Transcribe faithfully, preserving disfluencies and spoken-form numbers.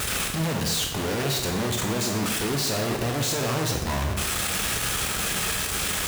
He had the squarest and most resolute face I ever set eyes upon.